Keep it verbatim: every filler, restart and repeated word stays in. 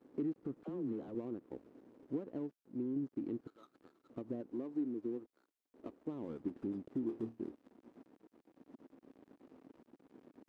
It is profoundly ironical. What else means the introduction of that lovely mazurka, a flower between two roses?